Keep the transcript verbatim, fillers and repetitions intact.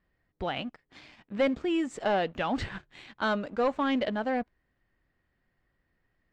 blank, then please uh, don't. um, go find another